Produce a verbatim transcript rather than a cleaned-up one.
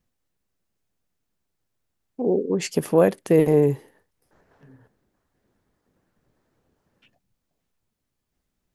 Uy, qué fuerte.